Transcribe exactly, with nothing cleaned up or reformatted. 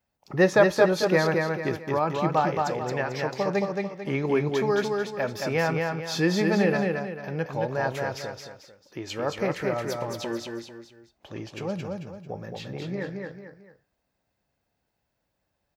This episode, this episode of Scam It is brought to you by It's Only Natural Clothing, Eagle Wing Tours, M C M, Susie Vanita, and Nicole Naturals. These are our Patreon sponsors. Please join them. We'll mention you here.